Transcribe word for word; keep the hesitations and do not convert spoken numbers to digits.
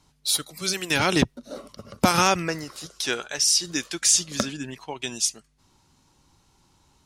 Ce composé minéral est paramagnétique, acide et toxique vis-à-vis des micro-organismes.